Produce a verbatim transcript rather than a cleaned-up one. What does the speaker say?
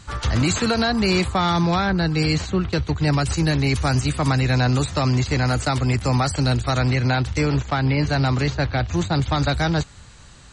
Nisolana ny fahamoahana ny solika tokony hamatsiana ny mpanjifa manerana ny nosy tao amin'ny senanatsambony eto Masina ny faran'ny herinandro teo ny fanenjana amin'ny resaka trosa ny fanjakana